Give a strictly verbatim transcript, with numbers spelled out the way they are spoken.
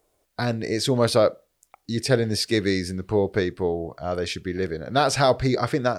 and it's almost like you're telling the skivvies and the poor people how they should be living. And that's how people, I think that